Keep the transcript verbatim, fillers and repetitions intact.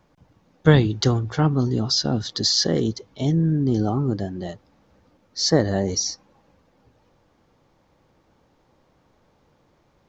"Pray don't trouble yourself to say it any longer than that," said Alice.